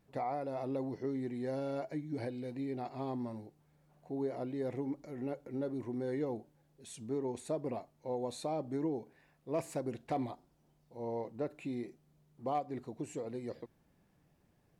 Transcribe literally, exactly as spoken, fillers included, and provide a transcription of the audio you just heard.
tacaala alla wuxuu yidhi yaa ayuha aladiina aamanuu kuwii alliya nabi rumeeyow isbiruu sabra oo wasaabiruu la sabirtama oo dadkii baadilka ku socday iyo